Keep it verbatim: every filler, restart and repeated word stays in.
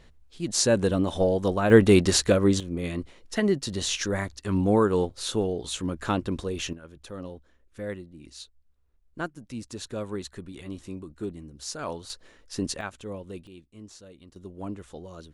He had said that on the whole, the latter-day discoveries of man tended to distract immortal souls from a contemplation of eternal verities. Not that these discoveries could be anything but good in themselves, since after all they gave insight into the wonderful laws of